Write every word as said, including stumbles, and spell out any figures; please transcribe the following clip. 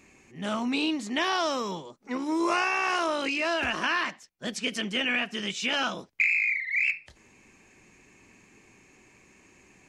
No means no. Whoa, you're hot. Let's get some dinner after the show.